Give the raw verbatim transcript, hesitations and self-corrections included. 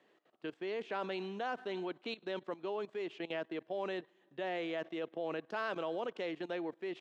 to fish. I mean, nothing would keep them from going fishing at the appointed day, at the appointed time. And on one occasion, they were fishing